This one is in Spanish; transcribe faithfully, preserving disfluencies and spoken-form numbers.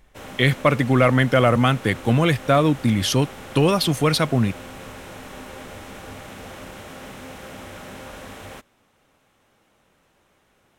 Es particularmente alarmante cómo el Estado utilizó toda su fuerza punitiva.